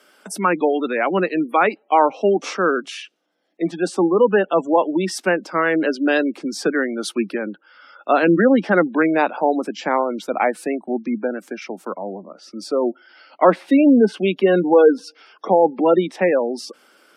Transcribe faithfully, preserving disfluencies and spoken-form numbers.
That's my goal today. I want to invite our whole church into just a little bit of what we spent time as men considering this weekend, uh, and really kind of bring that home with a challenge that I think will be beneficial for all of us. And so our theme this weekend was called Bloody Tales.